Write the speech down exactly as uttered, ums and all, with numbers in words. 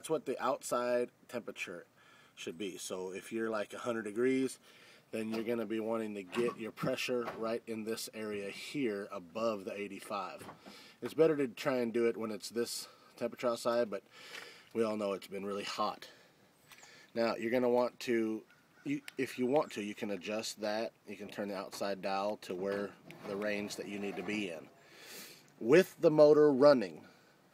That's what the outside temperature should be. So if you're like one hundred degrees, then you're going to be wanting to get your pressure right in this area here above the eighty-five. It's better to try and do it when it's this temperature outside, but we all know it's been really hot. Now you're going to want to, you, if you want to, you can adjust that. You can turn the outside dial to where the range that you need to be in. With the motor running,